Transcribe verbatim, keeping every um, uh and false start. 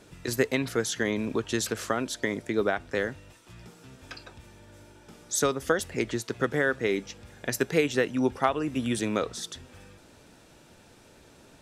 is the info screen, which is the front screen if you go back there. So the first page is the Prepare page, and it's the page that you will probably be using most.